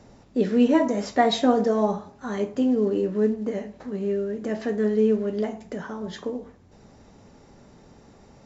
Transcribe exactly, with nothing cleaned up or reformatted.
if we have that special door I think we won't that we will definitely won't let the house go